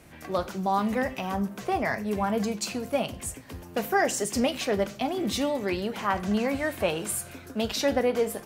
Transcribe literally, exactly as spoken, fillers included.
look longer and thinner, you want to do two things. The first is to make sure that any jewelry you have near your face, make sure that it is